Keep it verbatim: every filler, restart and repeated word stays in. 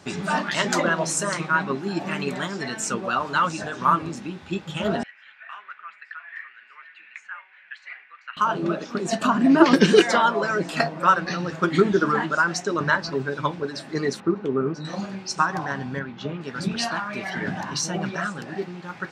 Andrew Rannells sang I Believe, and he landed it so well, now he's Mitt Romney's V P candidate. All across the country, from the north to the south, they're saying, looks a hottie with a crazy potty mouth. John Larroquette brought an eloquent moon to the room, but I'm still imagining him at home with his, in his Fruit Balloons. Spider-Man and Mary Jane gave us perspective here. They sang a ballad. We didn't need opportunity.